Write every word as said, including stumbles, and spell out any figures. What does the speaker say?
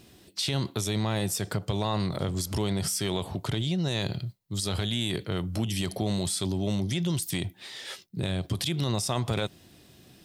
Чим займається капелан в Збройних силах України, взагалі будь-в якому силовому відомстві, потрібно насамперед